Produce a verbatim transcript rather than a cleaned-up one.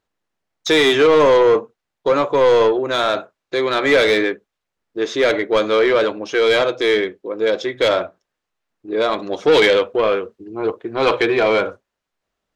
Sí, yo conozco una, tengo una amiga que decía que cuando iba a los museos de arte, cuando era chica, le daban como fobia a los cuadros, no los, no los quería ver.